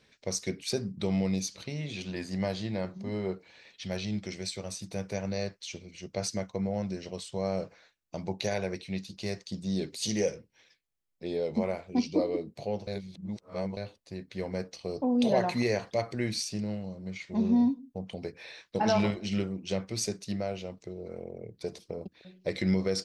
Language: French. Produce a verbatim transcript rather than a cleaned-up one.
Parce que tu sais, dans mon esprit, je les imagine un Mhm. peu. J'imagine que je vais sur un site internet, je, je passe ma commande et je reçois un bocal avec une étiquette qui dit euh, Psyllium. Et euh, voilà, je dois euh, prendre l'eau à main verte et puis en mettre euh, Oui, trois alors. cuillères, pas plus, sinon euh, mes cheveux Mhm. vont tomber. Donc je le, Alors, je le, j'ai un peu cette image, un peu euh, peut-être euh, avec une mauvaise